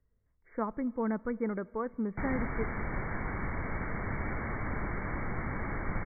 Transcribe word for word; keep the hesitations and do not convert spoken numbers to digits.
Shopping போனப்ப என்னோட purse miss ஆயிடுச்சு.